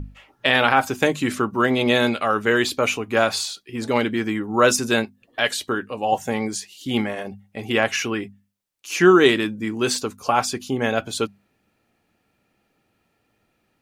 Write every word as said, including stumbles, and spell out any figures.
And I have to thank you for bringing in our very special guest. He's going to be the resident expert of all things He-Man, and he actually curated the list of classic He-Man episodes.